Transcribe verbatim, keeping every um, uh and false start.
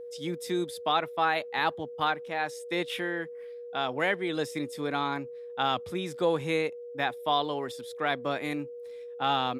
YouTube, Spotify, Apple Podcasts, Stitcher, uh, wherever you're listening to it on. Uh, please go hit that follow or subscribe button. Um,